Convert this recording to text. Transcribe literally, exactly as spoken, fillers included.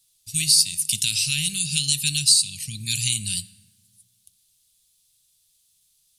Pwysydd gyda haen o hylif ynyso rhwng yr haenau.